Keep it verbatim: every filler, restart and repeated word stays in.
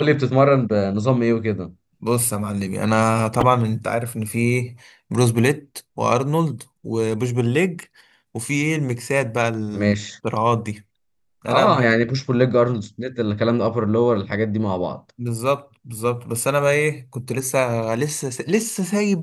لي بتتمرن بنظام ايه وكده؟ بص يا معلمي، انا طبعا انت عارف ان في بروس بليت وارنولد وبوش بالليج، وفي ايه الميكسات بقى، ماشي. الاختراعات دي. انا اه ب... يعني بوش بول ليج ارنولد سبليت الكلام ده ابر لور الحاجات دي مع بعض. بالظبط بالظبط، بس انا بقى ايه، كنت لسه لسه لسه سايب